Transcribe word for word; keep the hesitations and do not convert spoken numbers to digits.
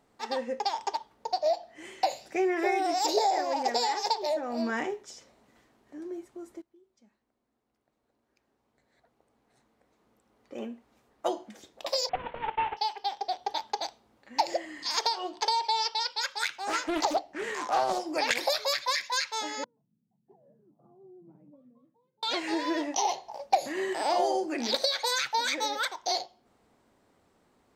It's kind of hard to feed her when you're laughing so much. How am I supposed to feed you? Dane. Oh! Oh, oh goodness. Oh, goodness.